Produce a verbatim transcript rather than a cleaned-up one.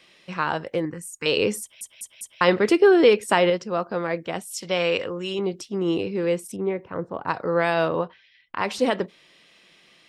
have in this space. I'm particularly excited to welcome our guest today, Lee Nutini, who is Senior Counsel at Roe. I actually had the